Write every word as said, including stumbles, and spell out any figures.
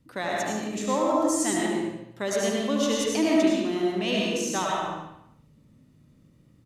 Democrats in control of the Senate, President Bush's energy plan may be stopped.